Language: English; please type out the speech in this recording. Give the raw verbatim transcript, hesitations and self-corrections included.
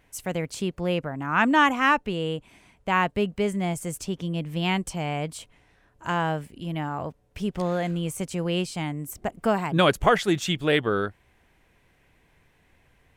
for their cheap labor. Now, I'm not happy that big business is taking advantage of, you know, people in these situations. But go ahead. No, it's partially cheap labor.